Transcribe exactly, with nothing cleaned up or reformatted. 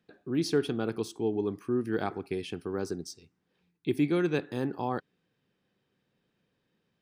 Research in medical school will improve your application for residency. If you go to the N R